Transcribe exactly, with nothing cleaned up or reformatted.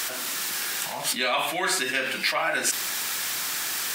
Awesome. Yeah, I forced the hip to try to